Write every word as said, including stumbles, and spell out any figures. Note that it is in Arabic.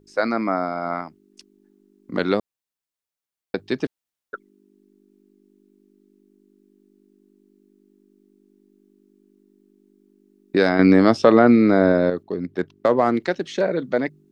بس انا ما ما اللي هو شتت. يعني مثلا آه، كنت طبعا كاتب شعر البنات